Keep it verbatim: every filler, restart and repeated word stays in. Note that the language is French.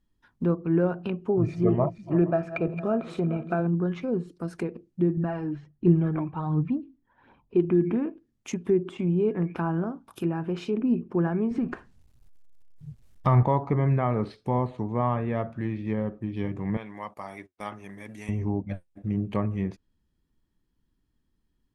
Donc, leur imposer Justement, le basketball, ce n'est pas une bonne chose parce que de base, ils n'en ont pas envie. Et de deux, tu peux tuer un talent qu'il avait chez lui pour la musique. encore que même dans le sport, souvent, il y a plusieurs, plusieurs domaines. Moi, par exemple, j'aimais bien jouer au badminton.